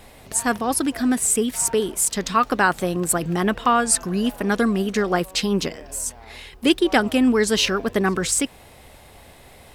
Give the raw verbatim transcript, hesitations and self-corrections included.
have also become a safe space to talk about things like menopause, grief, and other major life changes. Vicki Duncan wears a shirt with the number six.